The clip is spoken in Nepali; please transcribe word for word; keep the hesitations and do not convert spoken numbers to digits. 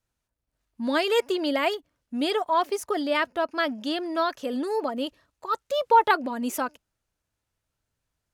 मैले तिमीलाई मेरो अफिसको ल्यापटपमा गेम नखेल्नू भनी कति पटक भनिसकेँ?